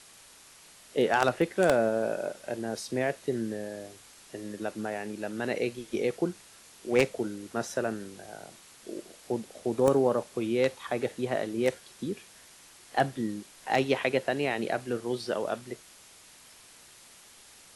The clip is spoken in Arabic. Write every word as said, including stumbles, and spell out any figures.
إيه على فكرة، أنا سمعت إن إن لما يعني لما أنا أجي آكل وآكل مثلا خض- خضار ورقيات، حاجة فيها ألياف كتير قبل أي حاجة تانية، يعني قبل الرز أو قبل